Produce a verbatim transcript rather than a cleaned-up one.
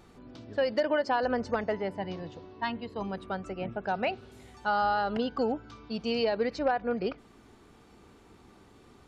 So ఇద్దరు కూడా చాలా మంచి వంటలు చేశారు ఈరోజు. Thank you so much once again for coming. మీకు ఈ టీవీ అభిరుచి వారి నుండి